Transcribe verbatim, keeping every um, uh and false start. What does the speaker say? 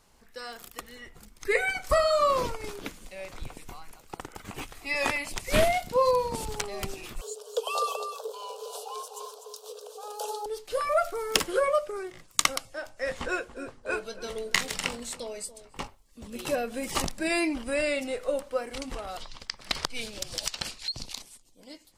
PewDiePie! PewDiePie bakalım. Here is PewDiePie! Opettelu kuusitoista. Mikä vittu pingviini opa rumba? Pingumo. Ja nyt